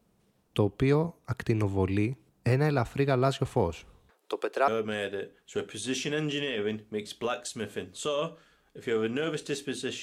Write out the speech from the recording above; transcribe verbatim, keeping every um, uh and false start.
το οποίο ακτινοβολεί ένα ελαφρύ γαλάζιο φως. Το πετράδιο made it. So precision engineering makes blacksmithing. So if you have a nervous disposition